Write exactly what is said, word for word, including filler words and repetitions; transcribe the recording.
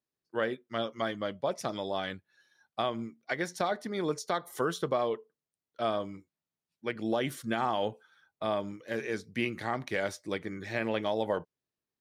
right? My my my butt's on the line. Um, I guess talk to me. Let's talk first about um, like life now um, as, as being Comcast, like in handling all of our